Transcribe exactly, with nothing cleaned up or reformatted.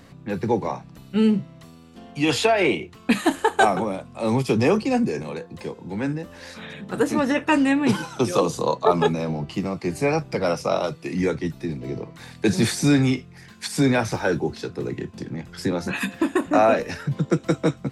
やってこうか。うん。よっしゃい。あ、ごめん。あ、もうちょっと寝起きなんだよね、俺今日。ごめんね。私も若干眠いですよ。そうそう。あのね、もう昨日徹夜だったからさって言い訳言ってるんだけど、別に普通に、うん、普通に朝早く起きちゃっただけっていうね。すいません。はい。